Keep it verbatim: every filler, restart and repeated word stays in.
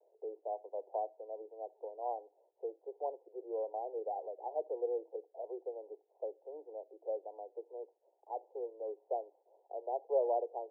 based off of our plots and everything that's going on. So just wanted to give you a reminder that, like, I had to literally take everything and just start changing it because I'm like, this makes absolutely no sense. And that's where a lot of times